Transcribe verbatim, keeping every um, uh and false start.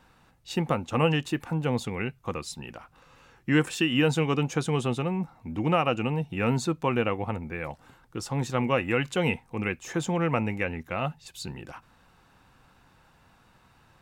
심판 전원일치 판정승을 거뒀습니다. 유에프씨 이 연승을 거둔 최승호 선수는 누구나 알아주는 연습벌레라고 하는데요. 그 성실함과 열정이 오늘의 최승호를 만든 게 아닐까 싶습니다.